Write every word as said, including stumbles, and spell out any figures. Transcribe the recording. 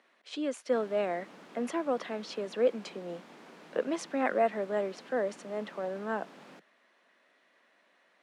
She is still there, and several times she has written to me, but Miss Brant read her letters first and then tore them up.